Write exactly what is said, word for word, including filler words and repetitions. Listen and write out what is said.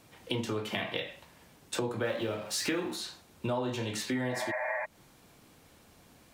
into account yet. Talk about your skills, knowledge and experience.